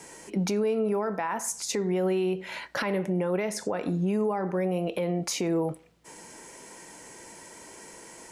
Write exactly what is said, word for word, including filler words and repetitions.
Doing your best to really kind of notice what you are bringing into